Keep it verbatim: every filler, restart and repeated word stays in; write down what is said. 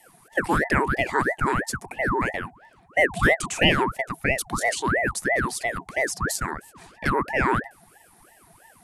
Appear directly behind the lines of the Green Meadow. They appear to triumph at the first position which the minister had placed himself in repair.